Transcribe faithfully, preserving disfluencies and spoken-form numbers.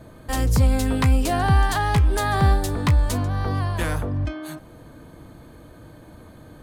Один и я одна.